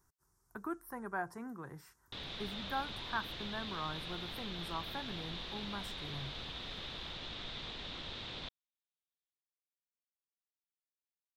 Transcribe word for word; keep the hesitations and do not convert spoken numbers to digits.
A good thing about English is you don't have to memorise whether things are feminine or masculine.